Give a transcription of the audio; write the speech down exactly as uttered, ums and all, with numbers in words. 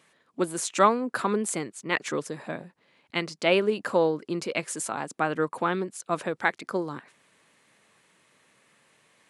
was the strong common sense natural to her, and daily called into exercise by the requirements of her practical life.